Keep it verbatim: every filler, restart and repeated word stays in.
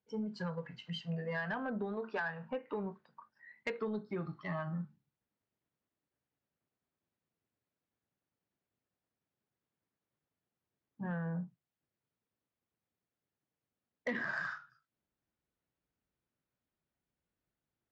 Tim için alıp içmişimdir yani ama donuk yani. Hep donuktuk. Hep donuk yiyorduk yani. Hmm.